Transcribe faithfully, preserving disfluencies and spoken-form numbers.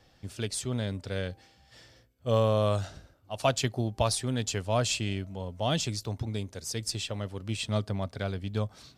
inflexiune între uh, a face cu pasiune ceva și uh, bani și există un punct de intersecție și am mai vorbit și în alte materiale video.